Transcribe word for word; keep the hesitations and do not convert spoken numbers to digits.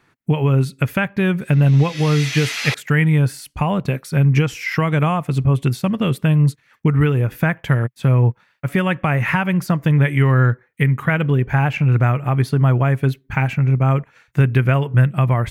what was effective, and then what was just extraneous politics, and just shrug it off, as opposed to some of those things would really affect her. So I feel like by having something that you're incredibly passionate about, obviously my wife is passionate about the development of our